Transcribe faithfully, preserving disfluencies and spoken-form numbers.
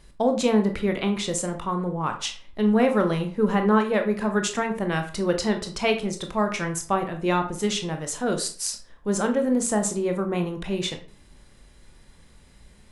Old Janet appeared anxious and upon the watch, and Waverley, who had not yet recovered strength enough to attempt to take his departure in spite of the opposition of his hosts, was under the necessity of remaining patient.